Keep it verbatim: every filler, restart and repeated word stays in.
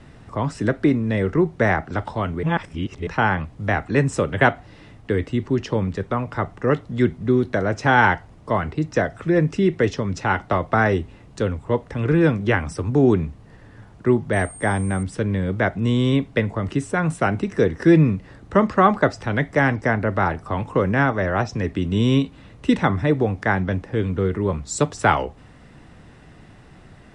ของศิลปินในรูปแบบละครเวทีทางแบบเล่นสดนะครับโดยที่ผู้ชมจะต้องขับรถหยุดดูแต่ละฉากก่อนที่จะเคลื่อนที่ไปชมฉากต่อไปจนครบทั้งเรื่องอย่างสมบูรณ์รูปแบบการนำเสนอแบบนี้เป็นความคิดสร้างสรรค์ที่เกิดขึ้นพร้อมๆกับสถานการณ์การระบาดของโคโรนาไวรัสในปีนี้ที่ทำให้วงการบันเทิงโดยรวมซบเซา